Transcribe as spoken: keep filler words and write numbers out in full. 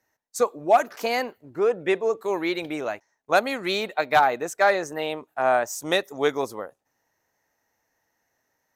So what can good biblical reading be like? Let me read a guy. This guy is named uh, Smith Wigglesworth.